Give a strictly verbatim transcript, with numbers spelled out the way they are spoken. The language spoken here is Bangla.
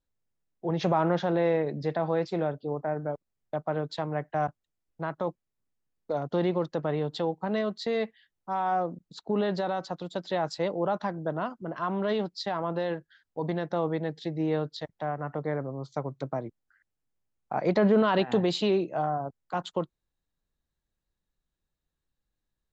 উনিশশো বাহান্ন সালে যেটা হয়েছিল আর কি, ওটার ব্যাপ- ব্যাপারে হচ্ছে আমরা একটা নাটক আহ, তৈরি করতে পারি। হচ্ছে ওখানে হচ্ছে আহ স্কুলের যারা ছাত্রছাত্রী আছে ওরা থাকবে না, মানে আমরাই হচ্ছে আমাদের অভিনেতা অভিনেত্রী দিয়ে হচ্ছে একটা নাটকের ব্যবস্থা করতে পারি। আহ, এটার জন্য আরেকটু হ্যাঁ, বেশি আহ কাজ করতে